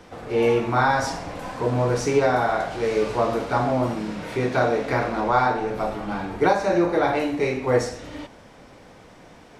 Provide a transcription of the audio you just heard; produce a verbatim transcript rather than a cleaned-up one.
Eh, más, como decía, eh, cuando estamos en fiestas de carnaval y de patronal. Gracias a Dios que la gente, pues,